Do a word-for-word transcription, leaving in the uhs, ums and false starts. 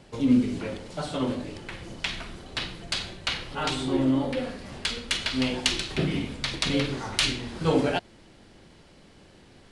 imbride, assonometria. Assonometria. Dunque